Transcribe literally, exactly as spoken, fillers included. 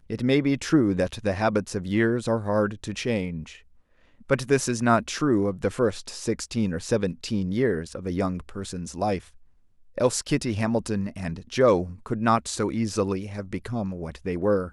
It may be true that the habits of years are hard to change, but this is not true of the first sixteen or seventeen years of a young person's life. Else Kitty Hamilton and Joe could not so easily have become what they were.